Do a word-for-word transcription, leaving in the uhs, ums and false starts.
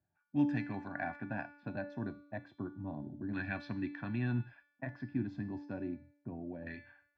will take over after that. So that sort of expert model. We're going to have somebody come in, execute a single study, go away.